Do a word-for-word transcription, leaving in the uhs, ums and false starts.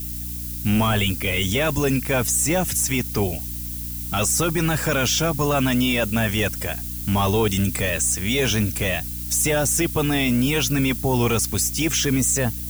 Маленькая яблонька вся в цвету. Особенно хороша была на ней одна ветка, молоденькая, свеженькая, вся осыпанная нежными полураспустившимися,